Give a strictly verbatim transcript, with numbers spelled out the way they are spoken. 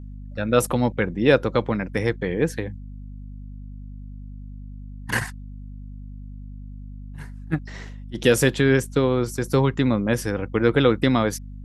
Ya andas como perdida, toca ponerte G P S. ¿Y qué has hecho estos, estos últimos meses? Recuerdo que la última vez